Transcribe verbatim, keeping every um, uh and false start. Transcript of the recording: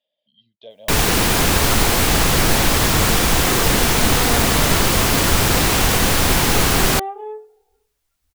You don't know.